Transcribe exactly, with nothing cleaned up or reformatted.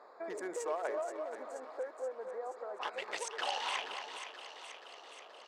He's inside. He's been circling the jail for like... I'm in this car.